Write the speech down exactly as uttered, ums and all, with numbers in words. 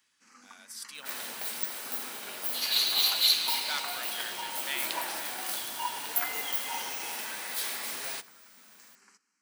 uh, stealing stockbrokers and banks.